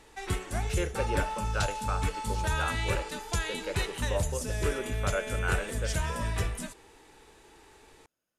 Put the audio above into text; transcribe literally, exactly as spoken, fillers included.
Cerca di raccontare i fatti con metafore, perché il suo scopo è quello di far ragionare le persone.